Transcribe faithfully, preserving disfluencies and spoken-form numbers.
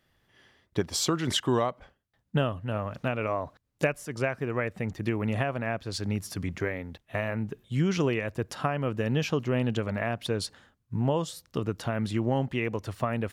Did the surgeon screw up? No, no, not at all. That's exactly the right thing to do. When you have an abscess, it needs to be drained. And usually at the time of the initial drainage of an abscess, most of the times you won't be able to find a